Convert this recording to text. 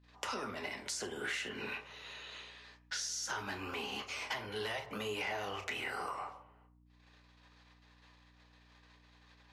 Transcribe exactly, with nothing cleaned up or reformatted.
permanent solution. Summon me and let me help you.